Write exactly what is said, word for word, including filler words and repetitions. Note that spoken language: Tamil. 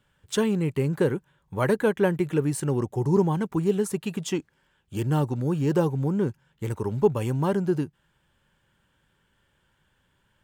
சைனை டேங்கர் வடக்கு அட்லாண்டிக்ல வீசுன ஒரு கொடூரமான புயல்ல சிக்கிக்கிச்சு, என்னாகுமோ ஏதாகுமோன்னு எனக்கு ரொம்ப பயமா இருந்தது.